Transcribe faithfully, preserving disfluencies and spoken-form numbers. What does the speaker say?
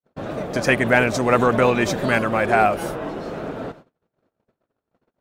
to take advantage of whatever abilities your commander might have.